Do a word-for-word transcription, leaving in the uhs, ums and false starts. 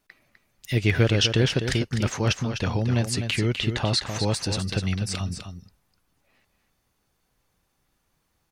Er gehört als stellvertretender Vorstand der Homeland Security Task Force des Unternehmens an.